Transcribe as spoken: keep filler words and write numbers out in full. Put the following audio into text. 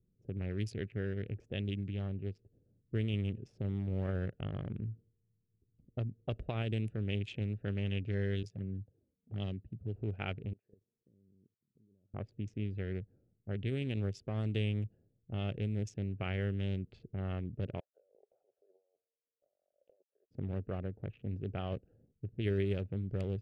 said my research are extending beyond just bringing some more um, a, applied information for managers and um, people who have interest in, you know, how species are are doing and responding uh, in this environment, um, but also some more broader questions about the theory of umbrella